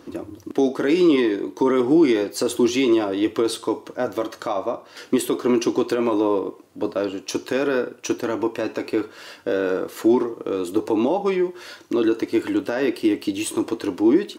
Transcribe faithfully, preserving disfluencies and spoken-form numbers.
По Україні коригує це служіння єпископ Едвард Кава. Місто Кременчук отримало бодай чотири, чотири або п'ять таких фур з допомогою, ну, для таких людей, які, які дійсно потребують.